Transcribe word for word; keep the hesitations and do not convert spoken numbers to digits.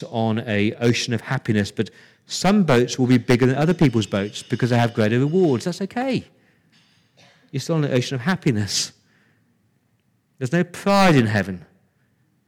on a ocean of happiness, but some boats will be bigger than other people's boats because they have greater rewards. That's okay. You're still on an ocean of happiness. There's no pride in heaven.